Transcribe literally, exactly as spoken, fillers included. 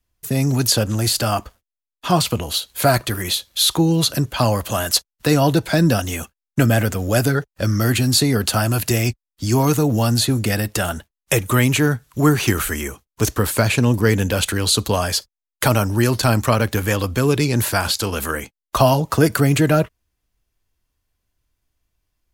thing would suddenly stop. Hospitals, factories, schools, and power plants, they all depend on you. No matter the weather, emergency, or time of day, you're the ones who get it done. At Grainger, we're here for you with professional-grade industrial supplies. Count on real-time product availability and fast delivery. Call, click Grainger dot com.